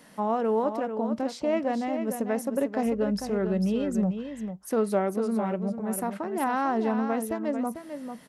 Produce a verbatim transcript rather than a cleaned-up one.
Uma hora ou outra a conta chega, né? Você vai sobrecarregando seu organismo, seus órgãos uma hora vão começar a falhar, já não vai ser a mesma